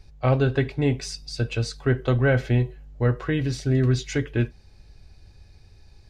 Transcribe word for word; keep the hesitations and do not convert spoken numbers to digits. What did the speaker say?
Other techniques, such as cryptography, were previously restricted.